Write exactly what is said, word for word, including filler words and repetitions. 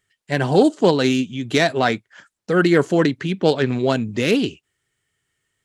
And hopefully you get like thirty or forty people in one day.